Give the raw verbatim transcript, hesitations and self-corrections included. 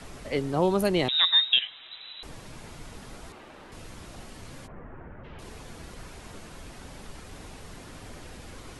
ان هو مثلا يعني